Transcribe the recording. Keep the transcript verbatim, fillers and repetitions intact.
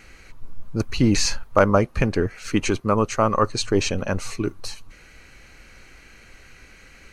The piece, by Mike Pinder, features mellotron orchestration and flute.